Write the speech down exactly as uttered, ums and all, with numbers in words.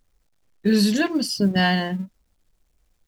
Üzülür müsün yani?